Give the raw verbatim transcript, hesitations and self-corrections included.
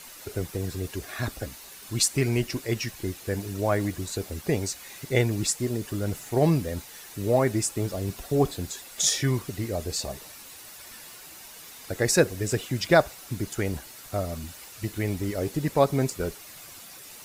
certain things need to happen. We still need to educate them why we do certain things, and we still need to learn from them why these things are important to the other side. Like I said, there's a huge gap between um, between the I T departments, the